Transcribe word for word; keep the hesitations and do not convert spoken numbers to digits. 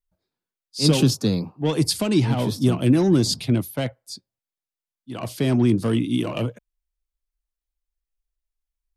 Interesting. So, well, it's funny how, you know, an illness can affect, you know, a family in very, you know,